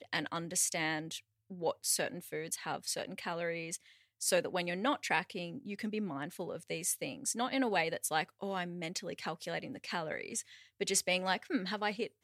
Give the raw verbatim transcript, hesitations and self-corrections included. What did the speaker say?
and understand what certain foods have certain calories, so that when you're not tracking, you can be mindful of these things, not in a way that's like, oh, I'm mentally calculating the calories, but just being like, hmm, have I hit